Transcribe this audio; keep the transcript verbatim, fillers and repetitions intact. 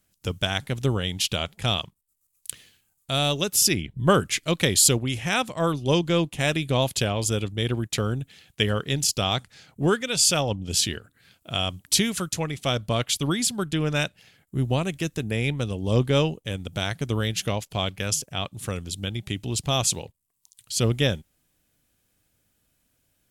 the back of the range dot com. Uh, let's see. Merch. Okay, so we have our logo caddy golf towels that have made a return. They are in stock. We're going to sell them this year. Um, two for twenty-five bucks. The reason we're doing that, we want to get the name and the logo and the Back of the Range Golf podcast out in front of as many people as possible. So again,